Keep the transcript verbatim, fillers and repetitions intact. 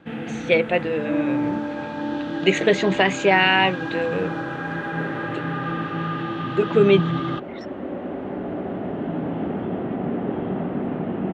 S'il y avait pas de d'expression faciale ou de, de, de comédie.